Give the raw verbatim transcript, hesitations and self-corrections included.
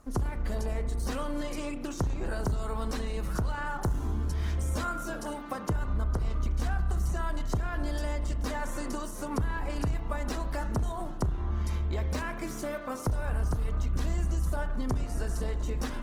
Так калечат струны их души, разорванные в хлам. Солнце упадет на плечи, к черту все ничего не лечит. Я сойду с ума или пойду ко дну. Я, как и все, простой разведчик, жизни сотни миг засечек.